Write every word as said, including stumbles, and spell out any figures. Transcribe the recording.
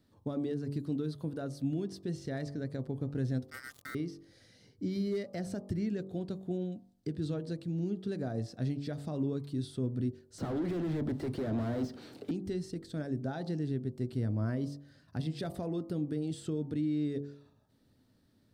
uma mesa aqui com dois convidados muito especiais que daqui a pouco eu apresento para vocês. E essa trilha conta com episódios aqui muito legais. A gente já falou aqui sobre saúde L G B T Q I A mais, interseccionalidade L G B T Q I A mais. A gente já falou também sobre